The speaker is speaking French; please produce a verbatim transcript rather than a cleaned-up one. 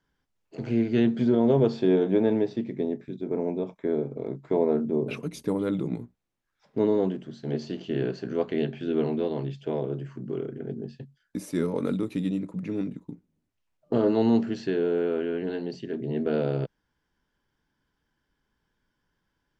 Qui a gagné le plus de ballons d'or, bah, c'est euh, Lionel Messi qui a gagné plus de ballons d'or que, euh, que Je Ronaldo. crois que c'était Ronaldo, moi. Non, non, non, du tout. C'est Messi qui est, c'est le joueur qui a gagné le plus de ballons d'or dans l'histoire euh, du football, euh, Lionel Messi. Et c'est euh, Ronaldo qui a gagné une Coupe du Monde, du coup. Euh, non, non plus, c'est euh, Lionel Messi, il a gagné bah,